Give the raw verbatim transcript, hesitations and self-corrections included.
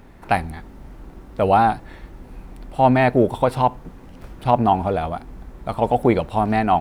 แต่งอะแต่ว่าพ่อแม่กูก็ชอบชอบน้องเขาแล้วอะแล้วเขาก็คุยกับพ่อแม่น้อง